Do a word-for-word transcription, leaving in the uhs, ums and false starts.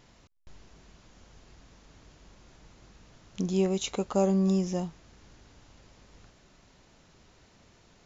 девочка карниза